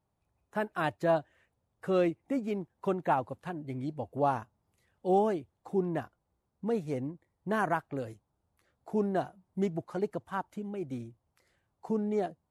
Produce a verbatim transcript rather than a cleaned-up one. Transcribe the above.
ท่านอาจจะเคยได้ยินคนกล่าวกับท่านอย่างนี้บอกว่าโอ้ยคุณน่ะไม่เห็นน่ารักเลยคุณน่ะมีบุคลิกภาพที่ไม่ดีคุณเนี่ย